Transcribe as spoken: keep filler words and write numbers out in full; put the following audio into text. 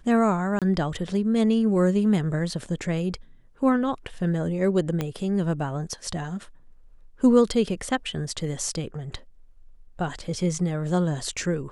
There are undoubtedly many worthy members of the trade who are not familiar with the making of a balance staff, who will take exceptions to this statement, but it is nevertheless true.